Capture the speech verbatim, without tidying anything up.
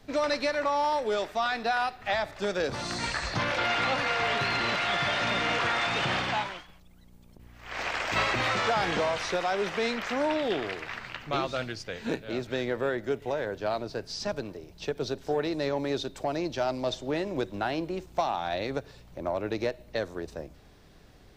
Going to get it all? We'll find out after this. John Goss said I was being cruel. Mild understatement. Yeah. He's being a very good player. John is at seventy. Chip is at forty. Naomi is at twenty. John must win with ninety-five in order to get everything.